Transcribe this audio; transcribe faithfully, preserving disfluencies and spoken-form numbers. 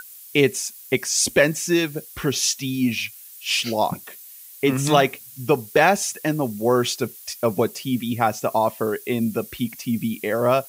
It's expensive prestige schlock. It's mm-hmm. like the best and the worst of of what T V has to offer in the peak T V era.